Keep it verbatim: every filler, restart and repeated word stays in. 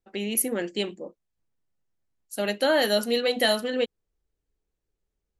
Rapidísimo el tiempo. Sobre todo de dos mil veinte a dos mil veinte.